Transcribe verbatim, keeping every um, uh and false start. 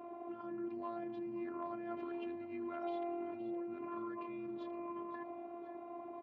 one hundred lives a year on average in the U S More than hurricanes.